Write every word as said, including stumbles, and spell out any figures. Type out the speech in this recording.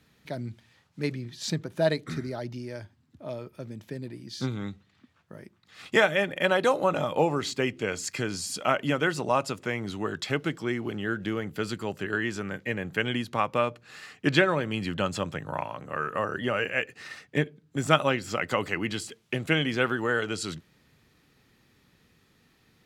I'm maybe sympathetic to the idea of, of infinities, mm-hmm. right? Yeah, and, and I don't want to overstate this because, uh, you know, there's lots of things where typically when you're doing physical theories and, the, and infinities pop up, it generally means you've done something wrong or, or you know, it, it, it's not like it's like, okay, we just, infinities everywhere, this is